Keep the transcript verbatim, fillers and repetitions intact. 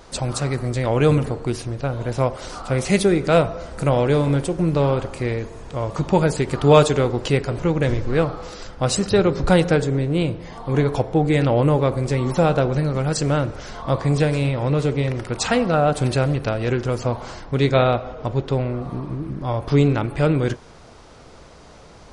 정착에 굉장히 어려움을 겪고 있습니다. 그래서 저희 세조이가 그런 어려움을 조금 더 이렇게 어, 극복할 수 있게 도와주려고 기획한 프로그램이고요. 어, 실제로 북한 이탈 주민이 우리가 겉보기에는 언어가 굉장히 유사하다고 생각을 하지만 어, 굉장히 언어적인 그 차이가 존재합니다. 예를 들어서 우리가 어, 보통 어, 부인, 남편 뭐 이렇게